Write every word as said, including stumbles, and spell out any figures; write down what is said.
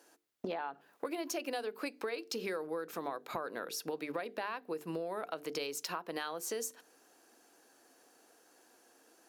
Yeah. We're going to take another quick break to hear a word from our partners. We'll be right back with more of the day's top analysis